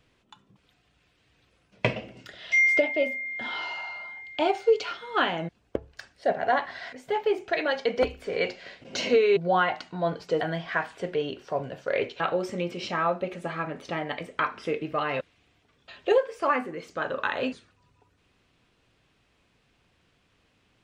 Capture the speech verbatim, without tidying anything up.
Steph is, oh, every time. Sorry about that. Steph is pretty much addicted to white Monsters and they have to be from the fridge. I also need to shower because I haven't today and that is absolutely vile. Look at the size of this, by the way.